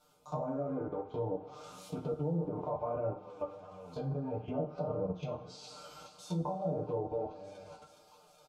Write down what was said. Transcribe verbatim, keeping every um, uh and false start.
考えられるのと、こういったどう見ても考えられるのが全然ね、開き方が違うんです。そう考えると、